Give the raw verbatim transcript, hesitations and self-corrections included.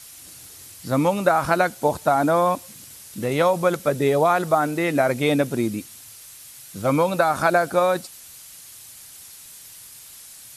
زمونږ دا خلک پښتانه د یو بل په دیوال باندې لرګې نه پرېږدي. زمونږ دا خلک